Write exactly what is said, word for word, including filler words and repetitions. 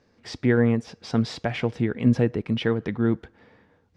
experience, some specialty or insight they can share with the group,